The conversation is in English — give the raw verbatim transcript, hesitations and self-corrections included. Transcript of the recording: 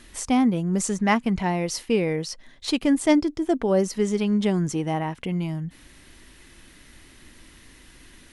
Standing Missus McIntyre's fears, she consented to the boys visiting Jonesy that afternoon.